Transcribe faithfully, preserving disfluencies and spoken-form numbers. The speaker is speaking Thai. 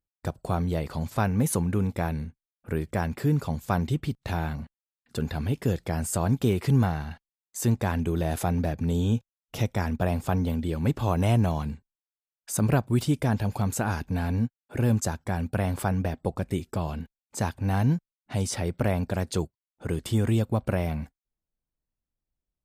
กับความใหญ่ของฟันไม่สมดุลกันหรือการขึ้นของฟันที่ผิดทางจนทำให้เกิดการซ้อนเกยขึ้นมาซึ่งการดูแลฟันแบบนี้แค่การแปรงฟันอย่างเดียวไม่พอแน่นอนสำหรับวิธีการทำความสะอาดนั้นเริ่มจากการแปรงฟันแบบปกติก่อนจากนั้นให้ใช้แปรงกระจุกหรือที่เรียกว่าแปรง